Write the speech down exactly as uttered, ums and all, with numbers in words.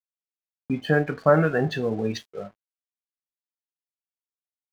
You turned the planet into a waste, bro.